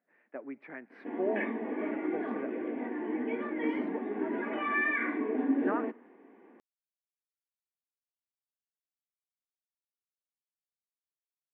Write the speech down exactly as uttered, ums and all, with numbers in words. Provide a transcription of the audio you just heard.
that we transform the culture that we live in. This is what we're designed. Not